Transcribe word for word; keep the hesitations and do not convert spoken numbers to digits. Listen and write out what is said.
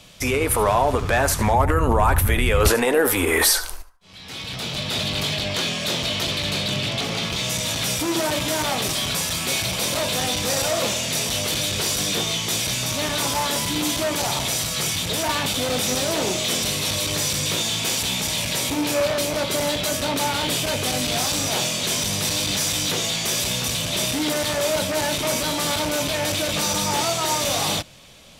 for all the best modern rock videos and interviews.